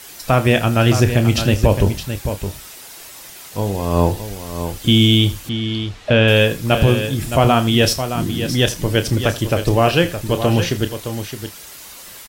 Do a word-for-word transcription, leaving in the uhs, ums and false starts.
Stawię analizy chemicznej potu. O oh, wow. Oh, wow. I, i, e, na, e, i falami jest, jest, jest powiedzmy taki tatuażyk, bo to musi być, bo to musi być